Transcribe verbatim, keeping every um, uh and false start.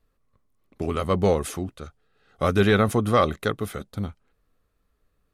Båda var barfota och hade redan fått valkar på fötterna.